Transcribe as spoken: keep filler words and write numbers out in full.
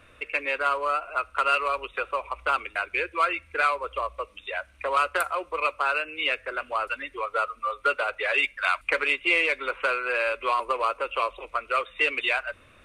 كنيراوة قرار أبو سياسة وحفتة مليار بيت وعي كراوة بتوسط مليار كواتا أو بالرفارنية كلموازنة دو هزار ونوزده دادياري كرام كبريتية يجلس دوانزة واتا توسط فنجاو سي مليار